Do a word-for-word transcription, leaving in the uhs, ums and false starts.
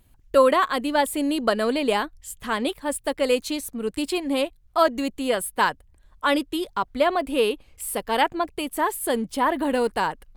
टोडा आदिवासींनी बनवलेल्या स्थानिक हस्तकलेची स्मृतिचिन्हे अद्वितीय असतात आणि ती आपल्यामध्ये सकारात्मकतेचा संचार घडवतात.